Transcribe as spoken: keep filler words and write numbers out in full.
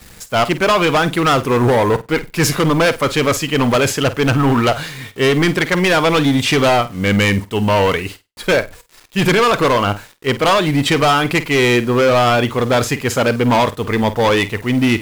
Stark, che però aveva anche un altro ruolo, perché secondo me faceva sì che non valesse la pena nulla, e mentre camminavano gli diceva memento mori, cioè gli teneva la corona, e però gli diceva anche che doveva ricordarsi che sarebbe morto prima o poi, che quindi